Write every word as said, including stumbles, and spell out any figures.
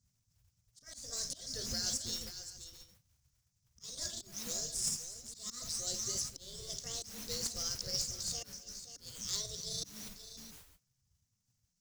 First of all, Doctor Browski, I know you quotes jobs like this being the president, baseball operations sheriff, being out of the game.